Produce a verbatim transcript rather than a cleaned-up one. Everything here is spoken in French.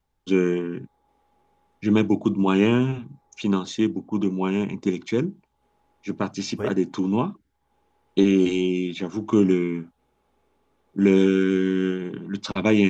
Je, je mets beaucoup de moyens financiers, beaucoup de moyens intellectuels. Je participe à Oui. des tournois et j'avoue que le, le, le travail est